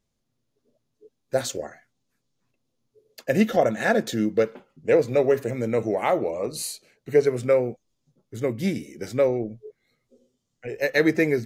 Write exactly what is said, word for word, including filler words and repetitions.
That's why. And he caught an attitude, but there was no way for him to know who I was because there was no, there's no gi. There's no, everything is